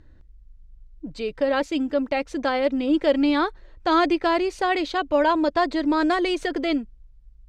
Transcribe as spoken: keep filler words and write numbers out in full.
जेकर अस income tax दायर नेईं करने आं तां अधिकारी साढ़े शा बड़ा मता जुर्माना लेई सकदे न।